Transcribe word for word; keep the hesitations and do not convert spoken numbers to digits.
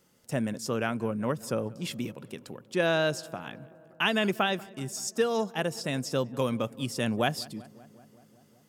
ten minute slowdown going north, so you should be able to get to work just fine. I ninety-five is still at a standstill going both east and west due